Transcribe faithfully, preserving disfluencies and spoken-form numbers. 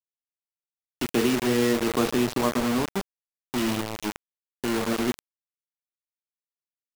y pedí de, de conseguir su cuatro minutos y, y